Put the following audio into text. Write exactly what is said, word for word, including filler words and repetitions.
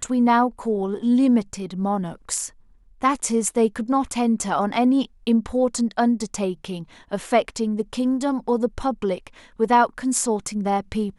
we now call limited monarchs. That is, they could not enter on any important undertaking affecting the kingdom or the public without consulting their people.